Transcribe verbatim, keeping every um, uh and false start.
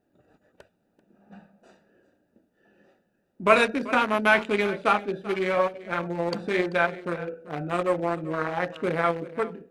But at this time, I'm actually going to stop this video, and we'll save that for another one where I actually have put